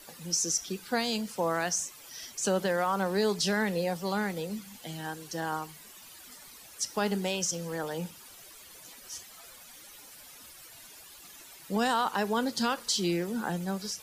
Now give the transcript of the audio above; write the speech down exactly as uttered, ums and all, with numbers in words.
He says, keep praying for us. So they're on a real journey of learning, and um, it's quite amazing, really. Well, I want to talk to you. I noticed